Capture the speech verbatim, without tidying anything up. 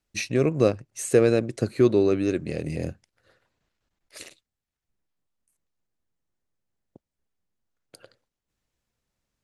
düşünüyorum da istemeden bir takıyor da olabilirim yani ya.